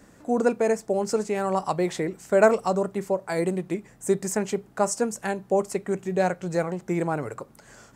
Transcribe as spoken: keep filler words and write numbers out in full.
കൂടുതൽ പേരെ സ്പോൺസർ ചെയ്യാനുള്ള അപേക്ഷയിൽ federal authority four identity, citizenship, customs and port security director general തീരുമാനമെടുക്കും.